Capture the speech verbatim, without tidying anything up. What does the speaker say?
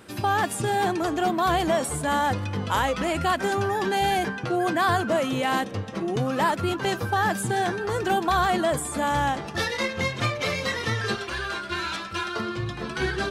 Față mândru m-ai lăsat, ai plecat în lume cu un alt băiat, cu lacrimi pe față mândru m-ai lăsat.